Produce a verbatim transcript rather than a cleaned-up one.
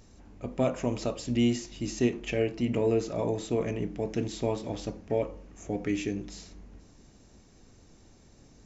apart from subsidies he said charity dollars are also an important source of support for patients